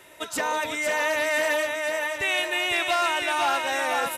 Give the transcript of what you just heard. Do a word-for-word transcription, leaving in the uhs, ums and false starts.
चाहिए देने वाला है।